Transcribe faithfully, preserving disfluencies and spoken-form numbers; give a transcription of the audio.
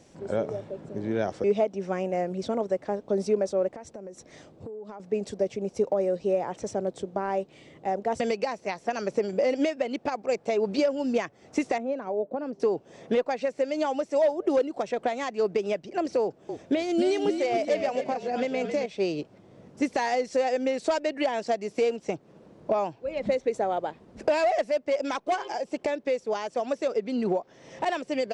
Uh, it's really affected. You heard Divine, um, he's one of the consumers or the customers who have been to the Trinity Oil here at Sesano to buy um, gas. Me gas ya sana me se me be nipa brete obi ehun mi a sister hin na wo konam so me kwahwe se me nya o mo se o wudi oni kwahwe kra nya de obenya bi na me so me ni mu se e bia mo kwahwe me mente hwe sister so me so abedru answer the same thing. Wow. Where your first place awaba? Where your first place? Makwa second place was so mo se ebi ni ho. And am se me